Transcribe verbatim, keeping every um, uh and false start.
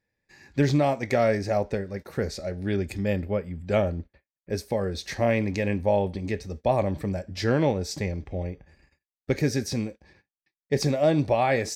there's not the guys out there like Chris. I really commend what you've done as far as trying to get involved and get to the bottom from that journalist standpoint, because it's an, it's an unbiased